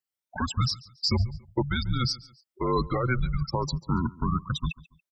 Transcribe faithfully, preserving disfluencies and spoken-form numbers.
Christmas. So a business uh, got in and charged for, for the Christmas